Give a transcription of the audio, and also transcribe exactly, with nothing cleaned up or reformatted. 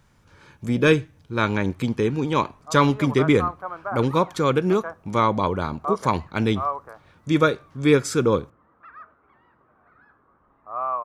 Vì đây là ngành kinh tế mũi nhọn trong kinh tế biển, đóng góp cho đất nước vào bảo đảm quốc phòng an ninh. Vì vậy, việc sửa đổi